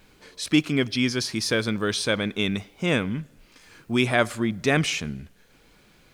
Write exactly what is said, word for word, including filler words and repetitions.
Speaking of Jesus, he says in verse seven, in him we have redemption